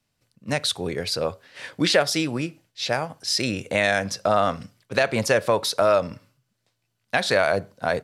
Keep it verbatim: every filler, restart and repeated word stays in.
next school year. So we shall see. We shall see. And um, with that being said, folks, um, actually, I, I